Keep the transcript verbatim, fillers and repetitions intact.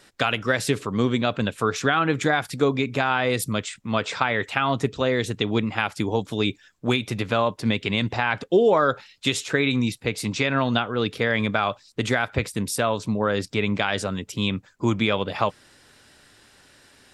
got aggressive for moving up in the first round of draft to go get guys, much, much higher talented players that they wouldn't have to hopefully wait to develop to make an impact, or just trading these picks in general, not really caring about the draft picks themselves, more as getting guys on the team who would be able to help